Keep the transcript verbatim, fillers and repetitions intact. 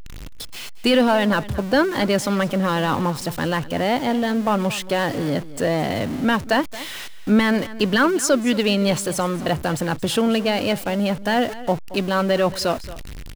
Det du hör i den här podden är det som man kan höra om man får träffa en läkare eller en barnmorska i ett eh, möte. Men ibland så bjuder vi in gäster som berättar om sina personliga erfarenheter, och ibland är det också